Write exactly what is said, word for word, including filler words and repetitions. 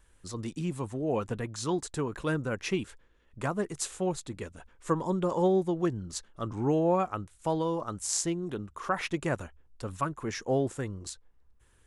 on the eve of war that exult to acclaim their chief, gather its force together from under all the winds, and roar and follow and sing and crash together to vanquish all things.